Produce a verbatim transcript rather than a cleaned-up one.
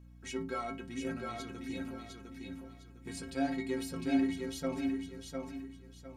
Worship God to be enemies of the people. His attack against the leaders, against the leaders,